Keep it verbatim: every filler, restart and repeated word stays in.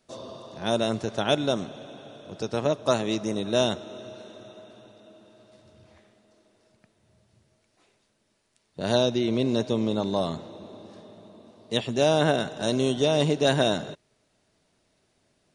على أن تتعلم وتتفقه في دين الله، فهذه منة من الله. إحداها أن يجاهدها